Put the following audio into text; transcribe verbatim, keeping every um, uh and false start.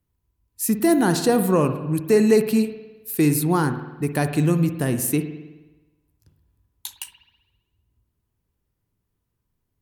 Site na Chevron rute Lekki Phase one dịka kilomita ise.